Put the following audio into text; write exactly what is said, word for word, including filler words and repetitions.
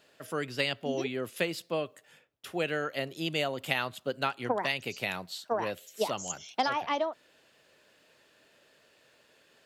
For example, mm-hmm. your Facebook, Twitter, and email accounts, but not your Correct. bank accounts Correct. with yes. someone. And okay. I, I don't